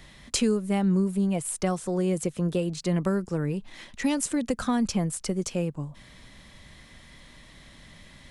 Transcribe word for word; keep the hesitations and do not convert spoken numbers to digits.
Two of them, moving as stealthily as if engaged in a burglary, transferred the contents to the table.